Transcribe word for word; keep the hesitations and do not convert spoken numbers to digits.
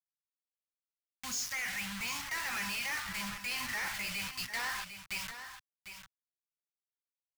Usted reinventa la manera de entendre la identitat